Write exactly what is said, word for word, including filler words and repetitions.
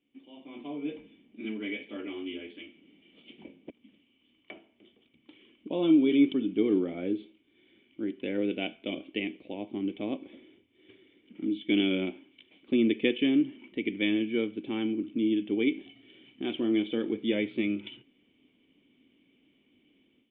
cloth on top of it, and then we're going to get started on the icing. While I'm waiting for the dough to rise, right there with that damp cloth on the top, I'm just going to clean the kitchen, take advantage of the time we needed to wait, and that's where I'm going to start with the icing.